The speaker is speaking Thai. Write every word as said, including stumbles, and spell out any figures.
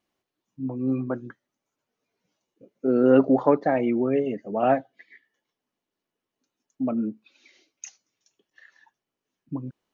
มึงมันเออกูเข้าใจเว้ยแต่ว่ามันมึง